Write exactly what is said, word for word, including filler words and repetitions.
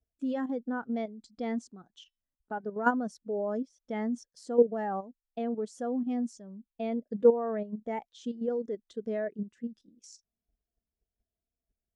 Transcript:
Dia had not meant to dance much, but the Ramos boys danced so well and were so handsome and adoring that she yielded to their entreaties.